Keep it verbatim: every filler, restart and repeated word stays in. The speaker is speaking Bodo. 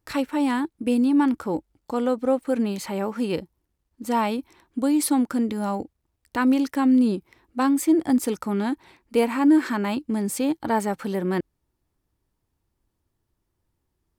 खायफाया बेनि मानखौ कलब्रफोरनि सायाव होयो, जाय बै समखोन्दोआव तामिलकामनि बांसिन ओनसोलखौनो देरहानो हानाय मोनसे राजाफोलेरमोन।